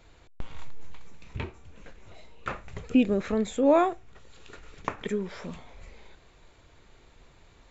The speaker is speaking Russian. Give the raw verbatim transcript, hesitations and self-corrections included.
фильмы франсуа трюффо